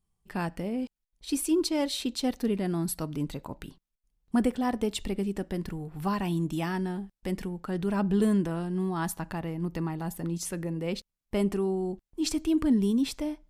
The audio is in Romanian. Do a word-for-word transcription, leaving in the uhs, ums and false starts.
și, sincer, și certurile non-stop dintre copii. Mă declar deci pregătită pentru vara indiană, pentru căldura blândă, nu asta care nu te mai lasă nici să gândești, pentru niște timp în liniște,